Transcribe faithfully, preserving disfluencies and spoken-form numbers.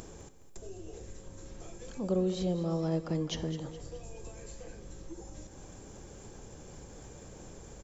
Грузия, малая кончали.